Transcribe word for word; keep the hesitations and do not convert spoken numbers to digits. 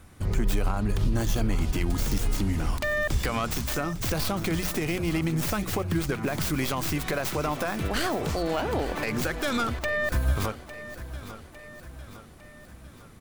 plus durable n'a jamais été aussi stimulant. Comment tu te sens? Sachant que Listerine élimine cinq fois plus de plaques sous les gencives que la soie dentaire? Wow! Wow! Exactement!